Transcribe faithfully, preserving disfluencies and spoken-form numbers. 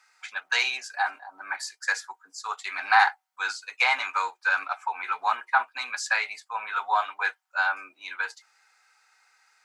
of these, and, and the most successful consortium in that was again involved um, a Formula One company, Mercedes Formula One, with um, the University